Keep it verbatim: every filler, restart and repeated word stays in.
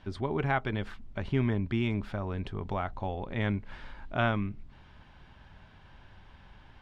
is what would happen if a human being fell into a black hole? And um,